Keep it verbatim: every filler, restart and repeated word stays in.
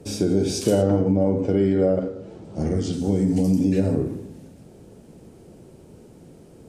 Se vesteam un al treilea război mondial.